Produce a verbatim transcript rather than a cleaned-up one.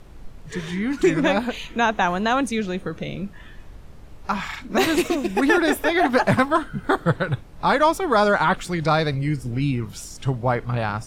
Did you do that? Not that one. That one's usually for peeing. Uh, that is the weirdest thing I've ever heard. I'd also rather actually die than use leaves to wipe my ass.